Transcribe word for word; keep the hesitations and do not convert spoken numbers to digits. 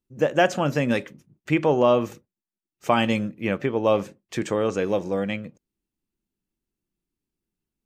th- that's one thing. Like people love finding, you know, people love tutorials. They love learning.